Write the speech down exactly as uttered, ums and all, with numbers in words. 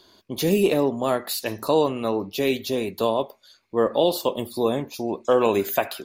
J. L. Marks and Colonel J. J. Dobb were also influential early faculty.